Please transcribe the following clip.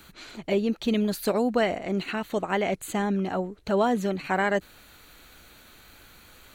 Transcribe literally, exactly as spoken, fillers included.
يمكن من الصعوبة نحافظ على أجسامنا أو توازن حرارة